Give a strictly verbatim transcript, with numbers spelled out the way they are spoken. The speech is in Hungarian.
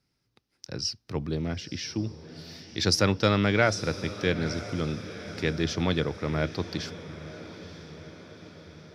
Ez problémás issue. És aztán utána meg rá szeretnék térni, ez egy külön kérdés a magyarokra, mert ott is